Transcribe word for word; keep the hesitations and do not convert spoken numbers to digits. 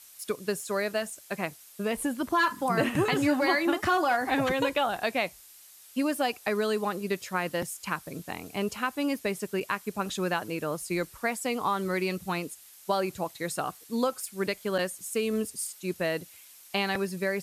sto- the story of this? Okay. This is the platform. And you're wearing the color. I'm wearing the color. Okay. He was like, I really want you to try this tapping thing. And tapping is basically acupuncture without needles. So you're pressing on meridian points while you talk to yourself. Looks ridiculous, seems stupid. And I was very